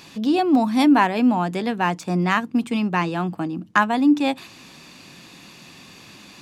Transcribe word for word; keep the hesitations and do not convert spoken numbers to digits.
ویژگی مهم برای معادل وجه نقد میتونیم بیان کنیم. اول اینکه